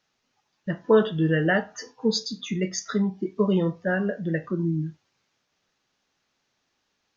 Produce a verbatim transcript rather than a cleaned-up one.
La pointe de la Latte constitue l'extrémité orientale de la commune.